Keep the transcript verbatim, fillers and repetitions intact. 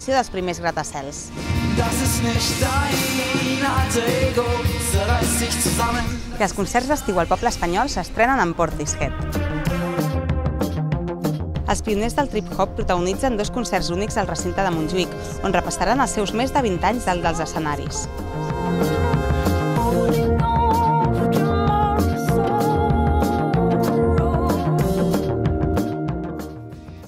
dels primers gratacels. Que els concerts d'estiu al poble espanyol s'estrenen amb Portishead. Els pioners del trip-hop protagonitzen dos concerts únics al recinte de Montjuïc, on repassaran els seus més de vint anys dalt dels escenaris.